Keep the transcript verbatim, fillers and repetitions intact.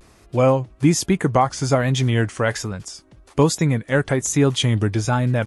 Well, these speaker boxes are engineered for excellence, boasting an airtight sealed chamber design that